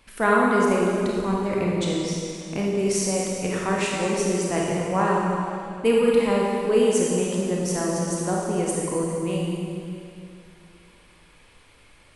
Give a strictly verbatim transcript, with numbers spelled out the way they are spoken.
frowned as they looked upon their images, and they said in harsh voices that in a while they would have ways of making themselves as lovely as the golden maid.